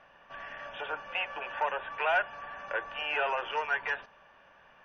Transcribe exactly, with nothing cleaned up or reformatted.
S'ha sentit un fort esclat aquí a la zona aquesta